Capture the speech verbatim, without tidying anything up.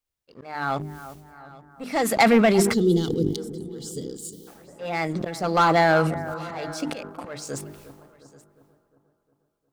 now because everybody's coming out with these courses, and there's a lot of high ticket courses